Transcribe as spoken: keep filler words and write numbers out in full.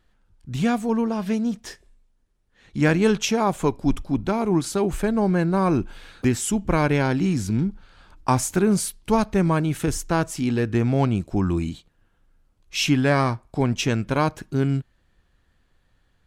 Diavolul a venit, iar el ce a făcut cu darul său fenomenal de suprarealism? A strâns toate manifestațiile demonicului și le-a concentrat în